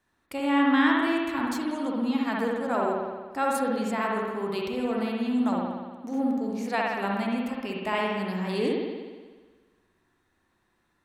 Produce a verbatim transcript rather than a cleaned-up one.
काया माब्रै थामथि मुलुगनि हादोरफोराव गावसोरनि जाबोरखौ दैथायहरनायनि उनाव बुहुमखौ गिज्रा खालामनायनि थाखाय दाय होनो हायो?